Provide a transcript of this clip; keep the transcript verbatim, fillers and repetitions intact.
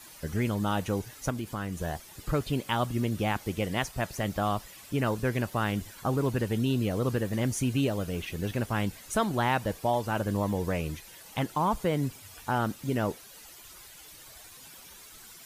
adrenal nodule. Somebody finds a protein albumin gap, they get an S P E P sent off. You know, they're going to find a little bit of anemia, a little bit of an M C V elevation. There's going to find some lab that falls out of the normal range. And often, um, you know,